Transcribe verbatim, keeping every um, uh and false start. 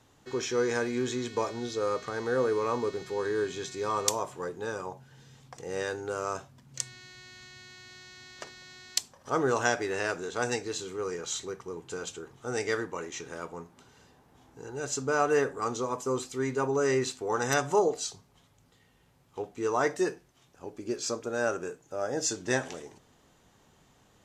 We'll show you how to use these buttons. Uh, primarily what I'm looking for here is just the on off right now, and uh, I'm real happy to have this. I think this is really a slick little tester. I think everybody should have one. And that's about it. Runs off those three double A's, four and a half volts. Hope you liked it. Hope you get something out of it. Uh, incidentally,